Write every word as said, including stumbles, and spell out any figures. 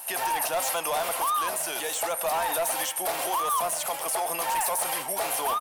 Gib dir den Klatsch, wenn du einmal kurz blinzelst. Ja, ich rappe ein, lasse die Spuren roh. Du hast zwanzig Kompressoren und kriegst außerdem wie ein Hurensohn.